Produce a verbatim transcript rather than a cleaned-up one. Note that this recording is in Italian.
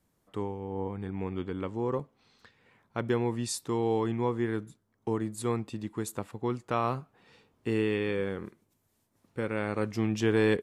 nel mondo del lavoro. Abbiamo visto i nuovi orizzonti di questa facoltà e per raggiungere